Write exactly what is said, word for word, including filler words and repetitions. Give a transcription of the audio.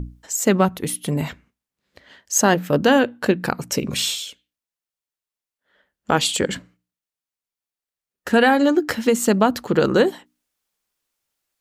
Sebat üstüne. Sayfada kırk altıymış. Başlıyorum. Kararlılık ve sebat kuralı